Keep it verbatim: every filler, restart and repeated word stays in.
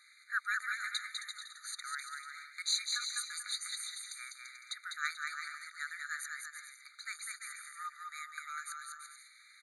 Her brother returned to the full story, and she convinced his dead to provide life with another husband in place of the horrible man caused.